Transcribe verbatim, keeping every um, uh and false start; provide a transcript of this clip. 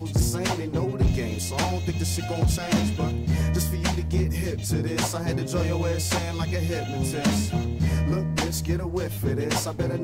The same, they know the game, so I don't think this shit gon' change. But just for you to get hip to this, I had to draw your ass in like a hypnotist. Look, bitch, get a whiff of this. I better